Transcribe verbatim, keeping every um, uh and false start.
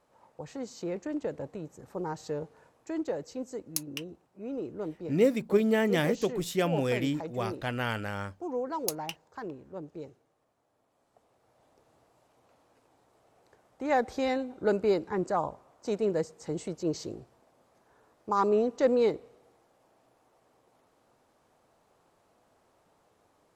nĩ thikũ inyanya hĩtũku cia mweri wa kanana.